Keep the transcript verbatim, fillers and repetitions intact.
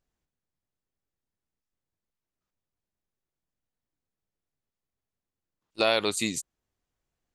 Claro, sí,